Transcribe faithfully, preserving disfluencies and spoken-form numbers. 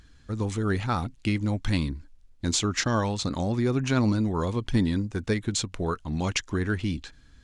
though very hot, gave no pain, and Sir Charles and all the other gentlemen were of opinion that they could support a much greater heat.